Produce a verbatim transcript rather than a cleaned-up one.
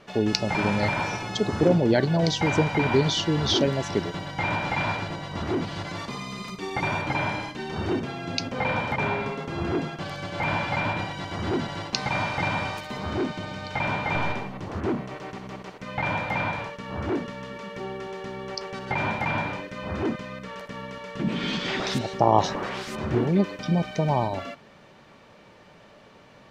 こういう感じでね、ちょっとこれはもうやり直しを前提に練習にしちゃいますけど。決まった。ようやく決まったな。